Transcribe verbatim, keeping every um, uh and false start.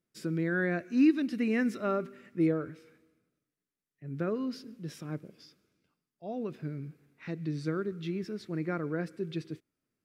Samaria, even to the ends of the earth. And those disciples, all of whom had deserted Jesus when he got arrested just a